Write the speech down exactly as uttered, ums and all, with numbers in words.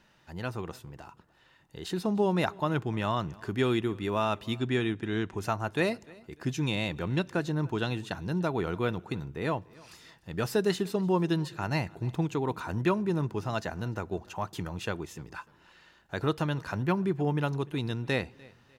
아니라서 그렇습니다. 실손보험의 약관을 보면 급여의료비와 비급여의료비를 보상하되 그 중에 몇몇 가지는 보장해주지 않는다고 열거해 놓고 있는데요. 몇 세대 실손보험이든지 간에 공통적으로 간병비는 보상하지 않는다고 정확히 명시하고 있습니다. 그렇다면 간병비 보험이라는 것도 있는데